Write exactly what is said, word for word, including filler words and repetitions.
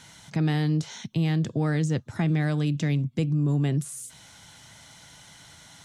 recommend, and or is it primarily during big moments?